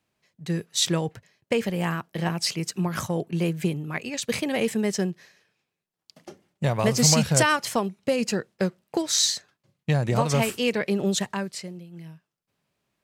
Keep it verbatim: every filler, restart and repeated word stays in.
de sloop PvdA-raadslid Margot Lewin. Maar eerst beginnen we even met een, ja, met een vanmorgen... citaat van Peter uh, Kos. Ja, die wat hij we... eerder in onze uitzending uh,